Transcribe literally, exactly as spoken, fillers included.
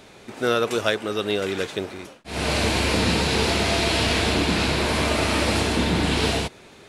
इतना ज़्यादा कोई हाइप नज़र नहीं आ रही इलेक्शन की।